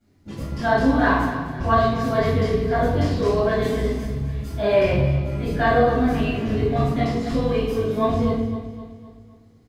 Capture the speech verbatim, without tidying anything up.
Radura pode visualizar cada pessoa, vai depender é, de cada ornamento, de quanto tempo os folículos vão ter